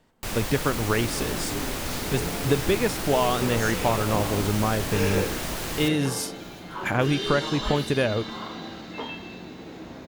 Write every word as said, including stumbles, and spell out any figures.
like different races. The biggest flaw in the Harry Potter novels, in my opinion, is how he correctly pointed out,